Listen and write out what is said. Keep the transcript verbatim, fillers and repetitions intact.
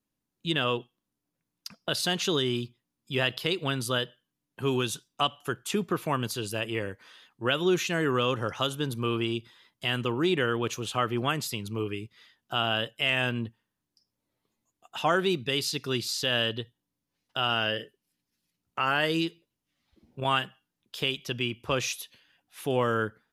you know, essentially you had Kate Winslet, who was up for two performances that year, Revolutionary Road, her husband's movie, and The Reader, which was Harvey Weinstein's movie. Uh, and Harvey basically said, uh, I want Kate to be pushed for